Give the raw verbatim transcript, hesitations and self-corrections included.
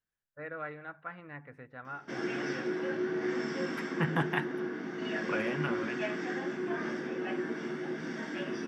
pero hay una página que se llama Wikipedia. Bueno, bueno.